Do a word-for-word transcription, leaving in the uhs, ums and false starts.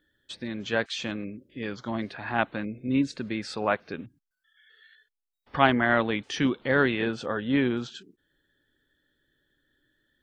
the injection is going to happen needs to be selected. Primarily two areas are used.